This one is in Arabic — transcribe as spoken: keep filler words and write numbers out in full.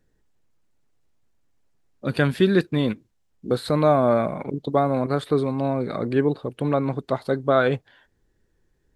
كان في الاتنين، بس انا قلت بقى انا ملهاش لازم ان انا اجيب الخرطوم، لان كنت هحتاج بقى ايه